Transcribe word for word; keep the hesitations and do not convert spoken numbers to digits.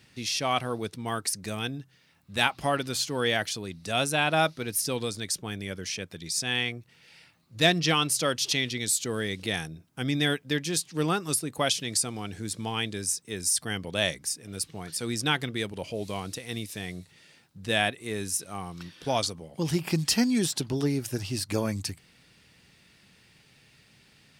he shot her with Mark's gun. That part of the story actually does add up, but it still doesn't explain the other shit that he's saying. Then John starts changing his story again. I mean, they're they're just relentlessly questioning someone whose mind is is scrambled eggs in this point. So he's not going to be able to hold on to anything that is um, plausible. Well, he continues to believe that he's going to.